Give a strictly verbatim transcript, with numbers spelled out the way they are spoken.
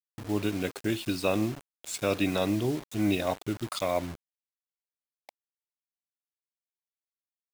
wurde in der Kirche San Ferdinando in Neapel begraben.